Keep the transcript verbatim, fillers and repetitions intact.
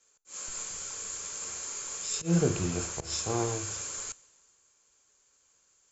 сергиев посад